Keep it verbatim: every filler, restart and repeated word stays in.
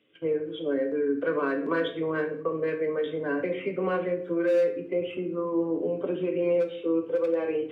meses, não é, de trabalho, mais de um ano, como devem imaginar. Tem sido uma aventura e tem sido um prazer imenso trabalhar aí.